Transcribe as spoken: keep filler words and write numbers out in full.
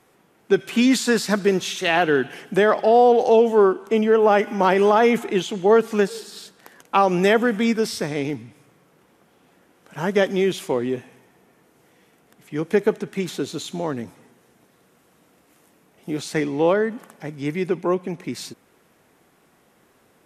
The pieces have been shattered. They're all over in your life. My life is worthless. I'll never be the same. But I got news for you. If you'll pick up the pieces this morning, you'll say, Lord, I give you the broken pieces.